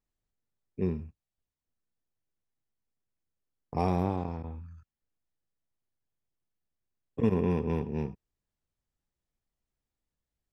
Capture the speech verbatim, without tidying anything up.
うん。ああ。うんうんうんうん。